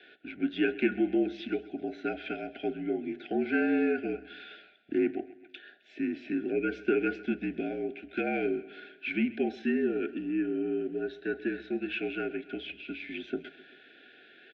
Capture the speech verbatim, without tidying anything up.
Je me dis à quel moment aussi leur commencer à faire apprendre une langue étrangère. Et bon, c'est vraiment un vaste débat. En tout cas, euh, je vais y penser. Euh, et euh, bah, c'était intéressant d'échanger avec toi sur ce sujet. Ça